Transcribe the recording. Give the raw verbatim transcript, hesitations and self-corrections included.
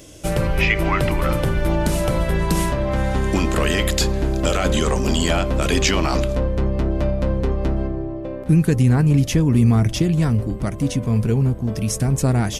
și cultură. Un proiect Radio România Regional. Încă din anii liceului, Marcel Iancu participă împreună cu Tristan Țaraș